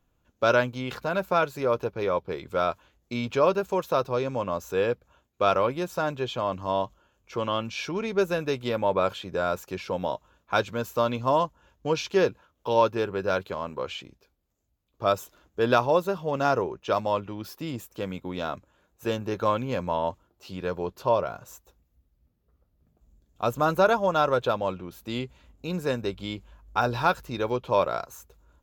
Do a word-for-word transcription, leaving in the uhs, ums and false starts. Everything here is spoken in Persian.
برانگیختن فرضیات پیاپی و ایجاد فرصت‌های مناسب برای سنجش آنها چنان شوری به زندگی ما بخشیده است که شما حجمستانی‌ها مشکل قادر به درک آن باشید. پس به لحاظ هنر و جمال دوستی است که میگویم زندگانی ما تیره و تار است. از منظر هنر و جمال دوستی این زندگی الحق تیره و تار است